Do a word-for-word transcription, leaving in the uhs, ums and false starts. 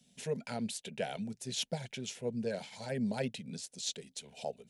from Amsterdam with dispatches from their High Mightiness the States of Holland.